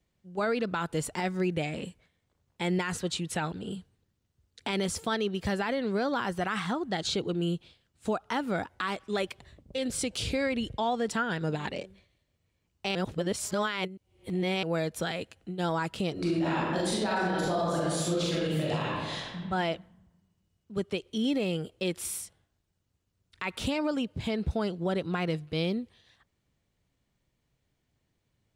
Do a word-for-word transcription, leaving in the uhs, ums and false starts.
worried about this every day. And that's what you tell me. And it's funny because I didn't realize that I held that shit with me forever. I like insecurity all the time about it. And with this line and then where it's like, no, I can't do that. The two thousand twelve was like a switch for me for that. But with the eating, it's, I can't really pinpoint what it might have been.